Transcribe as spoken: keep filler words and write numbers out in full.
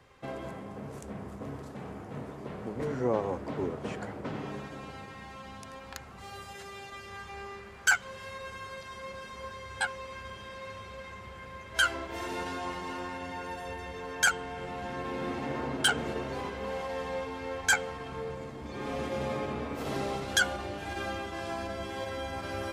Убежала курочка.